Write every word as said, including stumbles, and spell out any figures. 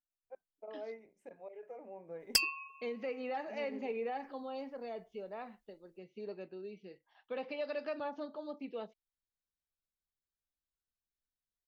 Ay, se muere todo el mundo ahí. Enseguida, enseguida, ¿cómo es? Reaccionaste, porque sí, lo que tú dices. Pero es que yo creo que más son como situaciones